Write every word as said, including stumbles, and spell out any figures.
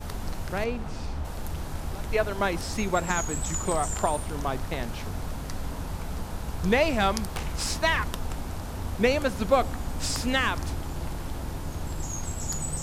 right? Let the other mice see what happens. You crawl through my pantry. Nahum, snap. Nahum is the book, snapped